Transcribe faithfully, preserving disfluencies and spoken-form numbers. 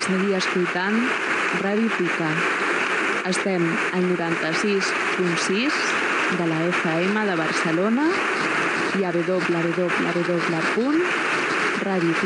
Seguir escoltant Ràdio Pica. Estem al noranta-sis punt sis de la F M de Barcelona i a w w w punt ràdio